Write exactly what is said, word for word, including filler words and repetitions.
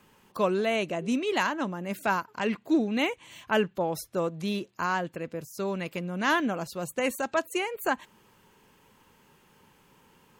collega di Milano, ma ne fa alcune al posto di altre persone che non hanno la sua stessa pazienza.